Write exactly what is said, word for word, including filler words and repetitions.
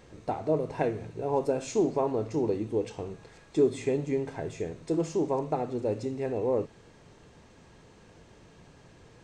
打到了太原，然后在朔方呢筑了一座城，就全军凯旋。这个朔方大致在今天的鄂尔